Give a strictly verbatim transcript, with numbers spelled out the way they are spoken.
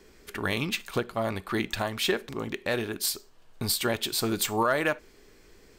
range, click on the create time shift. I'm going to edit it and stretch it so that it's right up